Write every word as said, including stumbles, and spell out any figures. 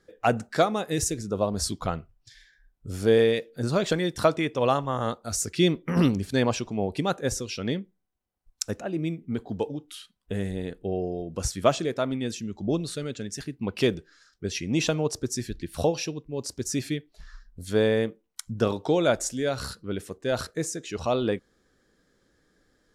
עד כמה עסק זה דבר מסוכן. ואני זוכר, כשאני התחלתי את עולם העסקים לפני משהו כמו כמעט עשר שנים, הייתה לי מין מקובעות, או בסביבה שלי הייתה מין איזושהי מקובעות מסוימת, שאני צריך להתמקד באיזושהי נישה מאוד ספציפית, לבחור שירות מאוד ספציפי, ודרכו להצליח ולפתח עסק שיוכל